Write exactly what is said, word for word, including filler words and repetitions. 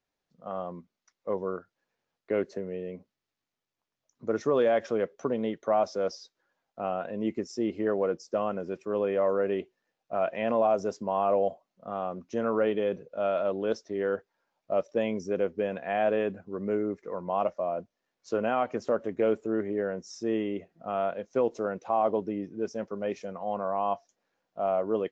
um, over GoToMeeting. But it's really actually a pretty neat process. Uh, and you can see here what it's done is it's really already uh, analyzed this model, um, generated a, a list here of things that have been added, removed, or modified. So now I can start to go through here and see uh, and filter and toggle these, this information on or off uh, really